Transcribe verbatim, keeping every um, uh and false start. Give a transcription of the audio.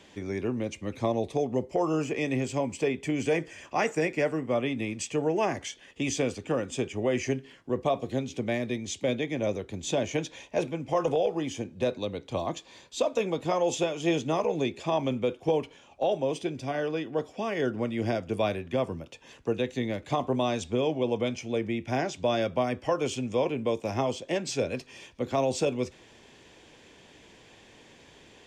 Leader Mitch McConnell told reporters in his home state Tuesday, "I think everybody needs to relax." He says the current situation, Republicans demanding spending and other concessions, has been part of all recent debt limit talks, something McConnell says is not only common but, quote, almost entirely required when you have divided government, predicting a compromise bill will eventually be passed by a bipartisan vote in both the House and Senate. McConnell said with